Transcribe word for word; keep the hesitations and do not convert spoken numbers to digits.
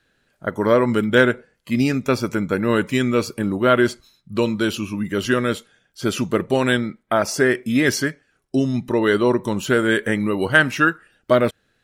Acordaron vender quinientas setenta y nueve tiendas en lugares donde sus ubicaciones se superponen a C y S, un proveedor con sede en Nuevo Hampshire, para